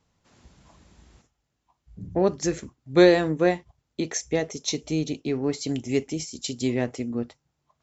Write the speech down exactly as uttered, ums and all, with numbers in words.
отзыв бэ эм вэ икс пять четыре и восемь две тысячи девятый год